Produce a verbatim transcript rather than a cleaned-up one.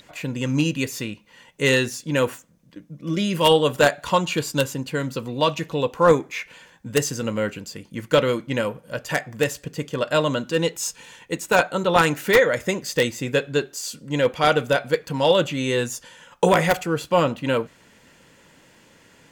the immediacy is, you know, f- leave all of that consciousness in terms of logical approach. This is an emergency. You've got to, you know, attack this particular element. And it's it's that underlying fear, I think, Stacey, that that's, you know, part of that victimology is, oh, I have to respond, you know.